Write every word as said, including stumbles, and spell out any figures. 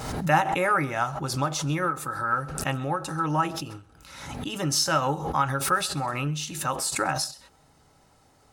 That area was much nearer for her and more to her liking. Even so, on her first morning, she felt stressed.